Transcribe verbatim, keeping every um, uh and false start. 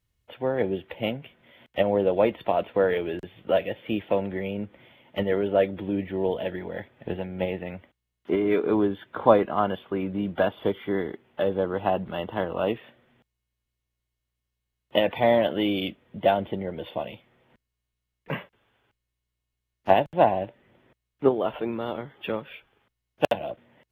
were, it was pink, and where the white spots were, it was like a seafoam green, and there was like blue drool everywhere. It was amazing. It, it was quite honestly the best picture I've ever had in my entire life. And apparently, Down syndrome is funny. High five. The laughing matter, Josh. Shut up.